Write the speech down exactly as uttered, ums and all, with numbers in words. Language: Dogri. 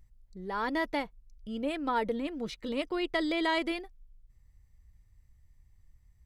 लानत ऐ! इ'नें माडलें मुश्कलें कोई टल्ले लाए दे न।